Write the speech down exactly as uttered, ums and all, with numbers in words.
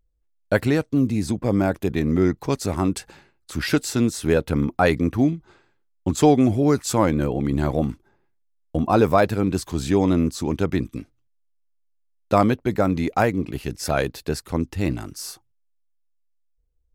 erklärten die Supermärkte den Müll kurzerhand zu schützenswertem Eigentum und zogen hohe Zäune um ihn herum, um alle weiteren Diskussionen zu unterbinden. Damit begann die eigentliche Zeit des Containerns.